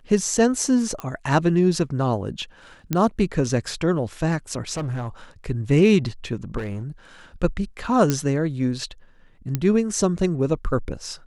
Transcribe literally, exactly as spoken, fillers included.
His senses are avenues of knowledge, not because external facts are somehow conveyed to the brain, but because they are used in doing something with a purpose.